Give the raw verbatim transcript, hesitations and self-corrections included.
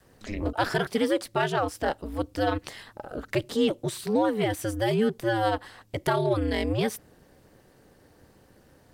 климата. Охарактеризуйте, пожалуйста, вот какие условия создают эталонное место